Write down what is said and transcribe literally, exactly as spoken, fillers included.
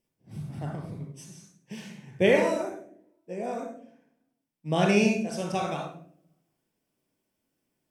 They are. They are. Money, that's what I'm talking about.